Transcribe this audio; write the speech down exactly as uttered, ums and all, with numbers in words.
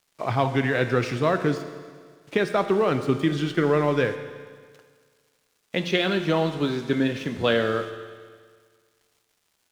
how good your edge rushers are because you can't stop the run, so teams are just going to run all day. And Chandler Jones was a diminishing player